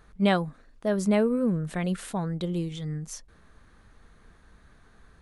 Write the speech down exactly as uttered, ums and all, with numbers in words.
No, there was no room for any fond delusions.